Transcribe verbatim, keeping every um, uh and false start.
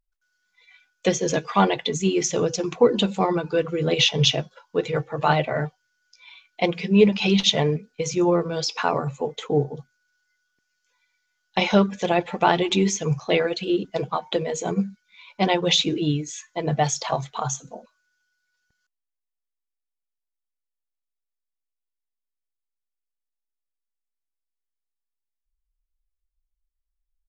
This is a chronic disease, so it's important to form a good relationship with your provider. And communication is your most powerful tool. I hope that I provided you some clarity and optimism, and I wish you ease and the best health possible.